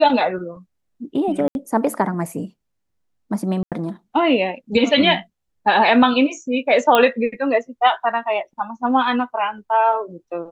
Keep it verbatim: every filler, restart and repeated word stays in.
nggak dulu? Iya, Joy. Sampai sekarang masih masih membernya. Oh iya, biasanya hmm. uh, emang ini sih kayak solid gitu nggak sih Kak? Karena kayak sama-sama anak rantau gitu.